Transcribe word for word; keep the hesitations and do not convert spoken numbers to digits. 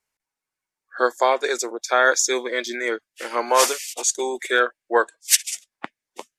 Her father is a retired civil engineer and her mother a school care worker.